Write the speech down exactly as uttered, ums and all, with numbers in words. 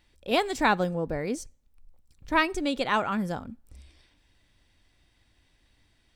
and the traveling Wilburys, trying to make it out on his own.